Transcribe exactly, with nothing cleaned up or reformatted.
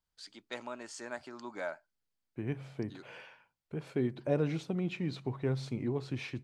conseguir permanecer naquele lugar. Perfeito. E eu- Perfeito. Era justamente isso, porque assim, eu assisti